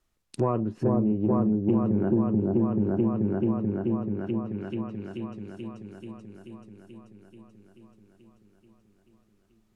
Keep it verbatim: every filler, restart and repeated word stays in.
Vardır seninle ilgili eğitimler, eğitimler, eğitimler, eğitimler, eğitimler, eğitimler, eğitimler, eğitimler, eğitimler.